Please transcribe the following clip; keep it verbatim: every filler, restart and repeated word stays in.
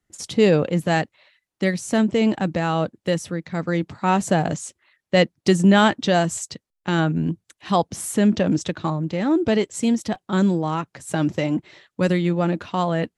too, is that there's something about this recovery process that does not just um, help symptoms to calm down, but it seems to unlock something, whether you want to call it